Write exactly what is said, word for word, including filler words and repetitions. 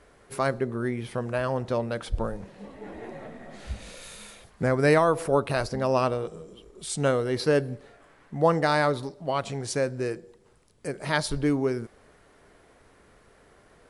Five degrees from now until next spring. Now, they are forecasting a lot of snow. They said, one guy I was watching said that it has to do with